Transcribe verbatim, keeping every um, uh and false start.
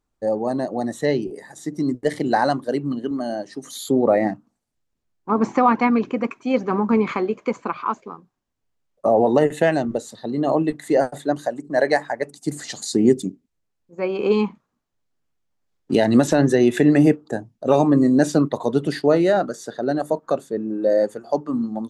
وانا وانا سايق حسيت اني داخل لعالم غريب من غير ما اشوف الصورة يعني. اه بس اوعى تعمل كده كتير، ده ممكن يخليك تسرح اصلا. اه والله فعلا، بس خليني اقول لك في افلام خلتني اراجع حاجات كتير في شخصيتي. زي ايه؟ يعني مثلا زي فيلم هيبتا، رغم ان الناس انتقدته شوية بس خلاني افكر في ال- في الحب من